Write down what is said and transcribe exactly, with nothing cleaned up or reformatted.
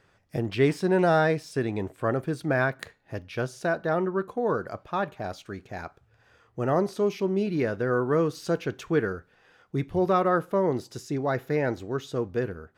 And Jason and I, sitting in front of his Mac, had just sat down to record a podcast recap, when on social media there arose such a twitter. We pulled out our phones to see why fans were so bitter.